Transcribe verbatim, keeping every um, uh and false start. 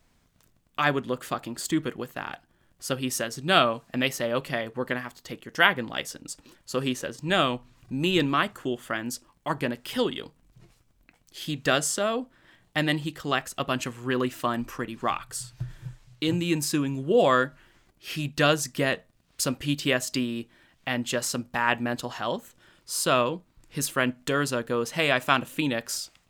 I would look fucking stupid with that. So he says no, and they say, okay, we're going to have to take your dragon license. So he says, no, me and my cool friends are going to kill you. He does so, and then he collects a bunch of really fun, pretty rocks. In the ensuing war, he does get some P T S D and just some bad mental health. So his friend Durza goes, hey, I found a phoenix.